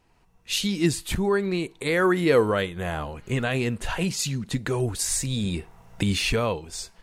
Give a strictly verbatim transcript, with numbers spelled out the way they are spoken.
She is touring the area right now, and I entice you to go see these shows.